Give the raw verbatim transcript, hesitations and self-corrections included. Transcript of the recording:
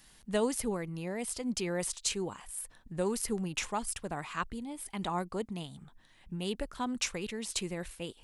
those who are nearest and dearest to us, those whom we trust with our happiness and our good name, may become traitors to their faith.